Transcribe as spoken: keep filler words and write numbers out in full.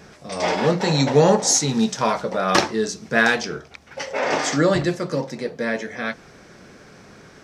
Uh, one thing you won't see me talk about is Badger. It's really difficult to get Badger hacked.